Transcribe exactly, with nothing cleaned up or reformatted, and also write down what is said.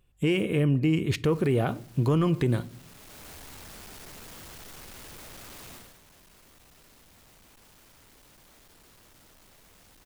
ᱮ ᱮᱢ ᱰᱤ stock ᱨᱮᱭᱟᱜ ᱜᱚᱱᱚᱝ ᱛᱤᱱᱟᱹᱜ?